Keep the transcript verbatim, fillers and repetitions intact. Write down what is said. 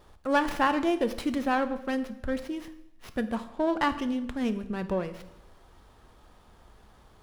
Last Saturday those two desirable friends of Percy's spent the whole afternoon playing with my boys.